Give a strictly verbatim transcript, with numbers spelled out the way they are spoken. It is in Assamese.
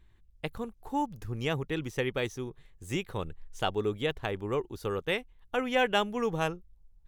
এখন খুব ধুনীয়া হোটেল বিচাৰি পাইছোঁ যিখন চাবলগীয়া ঠাইবোৰৰ ওচৰতে আৰু ইয়াৰ দামবোৰো ভাল।